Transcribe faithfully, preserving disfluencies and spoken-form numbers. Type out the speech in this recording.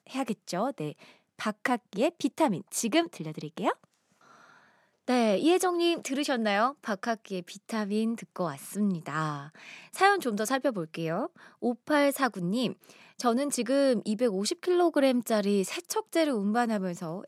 해야겠죠. 네, 박학기의 비타민 지금 들려드릴게요. 네, 이혜정님 들으셨나요? 박학기의 비타민 듣고 왔습니다. 사연 좀 더 살펴볼게요. 오팔사구 님, 저는 지금 이백오십 킬로그램짜리 세척제를 운반하면서